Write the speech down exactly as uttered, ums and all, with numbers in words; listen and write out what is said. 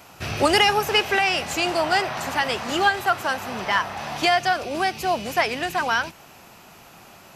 오늘의 호수비 플레이 주인공은 두산의 이원석 선수입니다. 기아전 오 회 초 무사 일 루 상황.